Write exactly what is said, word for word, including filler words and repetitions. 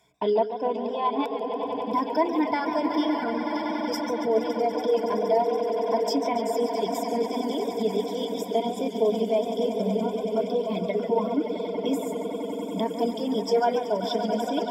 अलग कर लिया है। ढक्कन हटा कर के हम इसको पॉली बैग के अंदर अच्छी तरह से फिक्स कर देंगे। ये देखिए इस तरह से पॉली बैग के दोनों ऊपर के हैंडल को हम इस ढक्कन के नीचे वाले पोर्शन में से